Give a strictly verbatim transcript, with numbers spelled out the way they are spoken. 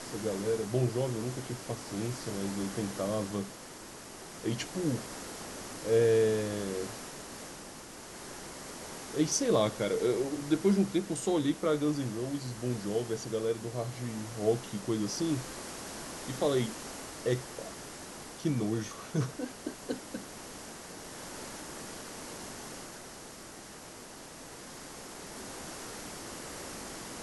essa galera. Bon Jovi eu nunca tive paciência, mas eu tentava. E tipo, é... E sei lá, cara, eu, depois de um tempo eu só olhei pra Guns N' Roses, Bon Jovi, essa galera do hard rock e coisa assim, e falei, é, que nojo.